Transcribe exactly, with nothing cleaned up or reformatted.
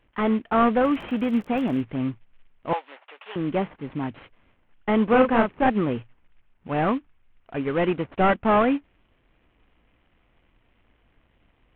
and although she didn't say anything, old Mister King guessed as much, and broke out suddenly, "Well, are you ready to start, Polly?"